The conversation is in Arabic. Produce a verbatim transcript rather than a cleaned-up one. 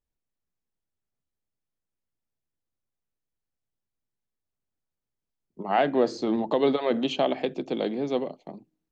معاك، بس المقابل ده ما تجيش على حتة الأجهزة بقى، فاهم؟